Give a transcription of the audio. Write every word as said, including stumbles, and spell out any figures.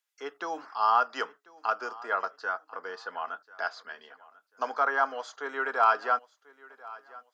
ഏറ്റവും ആദ്യം അതിർത്തി അടച്ച പ്രദേശമാണ് ടാസ്മാനിയ. നമുക്കറിയാം, ഓസ്ട്രേലിയയുടെ രാജ്യാ